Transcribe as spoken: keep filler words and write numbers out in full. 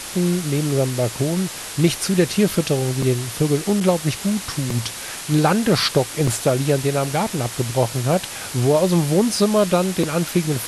neben unserem Balkon nicht zu der Tierfütterung, die den Vögeln unglaublich gut tut, einen Landestock installieren, den er im Garten abgebrochen hat, wo er aus dem Wohnzimmer dann den anfliegenden